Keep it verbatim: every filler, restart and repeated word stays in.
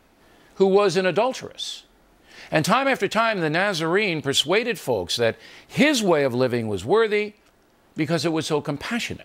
who was an adulteress. And time after time, the Nazarene persuaded folks that his way of living was worthy because it was so compassionate.